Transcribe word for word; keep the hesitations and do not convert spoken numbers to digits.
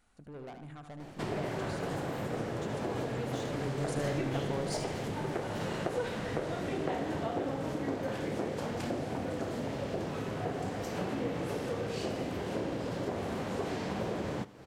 Does Blue let me have anything? Reserving my voice.